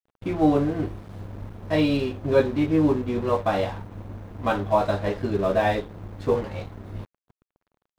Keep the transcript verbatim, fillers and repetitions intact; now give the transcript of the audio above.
พี่วุ้นไอเงินที่พี่วุ้นยืมเราไปอ่ะมันพอจะใช้คืนเราได้ช่วงไหน